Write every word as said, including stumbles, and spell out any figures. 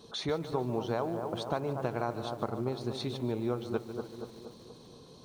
Les seccions del museu estan integrades per més de sis milions de